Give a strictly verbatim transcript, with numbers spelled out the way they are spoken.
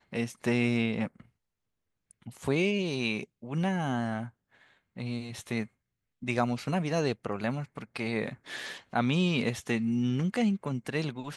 Este fue una, este, digamos, una vida de problemas porque a mí, este, nunca encontré el gusto